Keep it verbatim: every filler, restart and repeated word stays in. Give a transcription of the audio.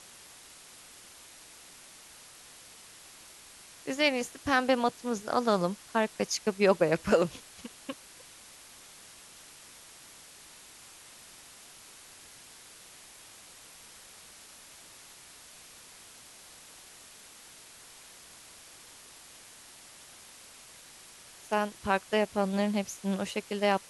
Biz en iyisi pembe matımızı alalım. Parka çıkıp yoga yapalım. Sen parkta yapanların hepsinin o şekilde yaptığını